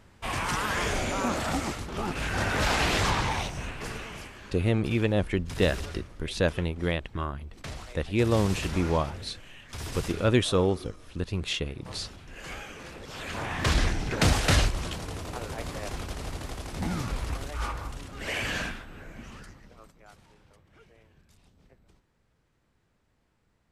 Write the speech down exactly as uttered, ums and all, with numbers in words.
To him, even after death, did Persephone grant mind, that he alone should be wise, but the other souls are flitting shades.